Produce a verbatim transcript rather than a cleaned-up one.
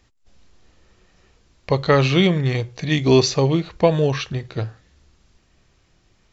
покажи мне три голосовых помощника